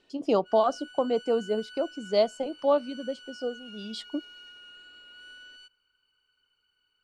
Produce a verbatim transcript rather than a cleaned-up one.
enfim, eu posso cometer os erros que eu quiser sem pôr a vida das pessoas em risco.